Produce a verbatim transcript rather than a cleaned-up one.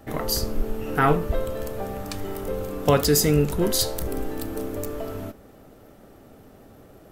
records. Now purchasing goods,